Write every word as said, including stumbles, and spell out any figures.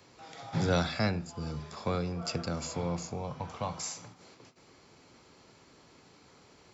The hand pointed for four o'clock.